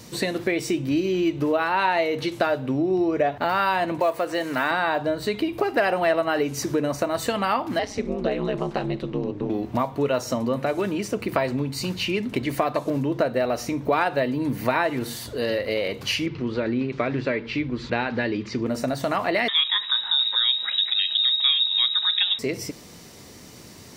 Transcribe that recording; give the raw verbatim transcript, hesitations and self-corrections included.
sendo perseguido, ah, é ditadura, ah, não pode fazer nada, não sei o que, enquadraram ela na Lei de Segurança Nacional, né, segundo aí um levantamento do, do uma apuração do antagonista, o que faz muito sentido, que de fato a conduta dela se enquadra ali em vários é, é, tipos ali, vários artigos da, da Lei de Segurança Nacional, aliás, esse